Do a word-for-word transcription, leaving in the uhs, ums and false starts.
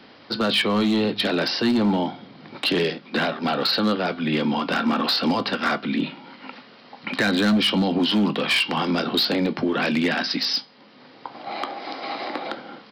از بچه های جلسه ما که در مراسم قبلی ما، در مراسمات قبلی در جمع شما حضور داشت، محمد حسین پورعلی عزیز،